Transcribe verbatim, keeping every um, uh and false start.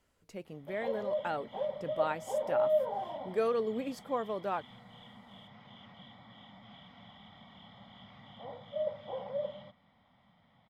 Taking very little out to buy stuff. Go to Louise Corville dot com.